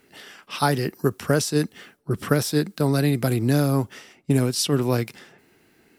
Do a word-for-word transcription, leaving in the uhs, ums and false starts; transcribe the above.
hide it, repress it, repress it. Don't let anybody know. You know, it's sort of like